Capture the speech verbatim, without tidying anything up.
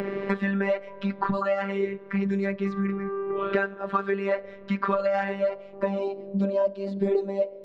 Film है कि खो गया है कहीं दुनिया की इस भीड़ में, क्या अफवाह फैली है कि खो गया है कहीं दुनिया की इस भीड़ में।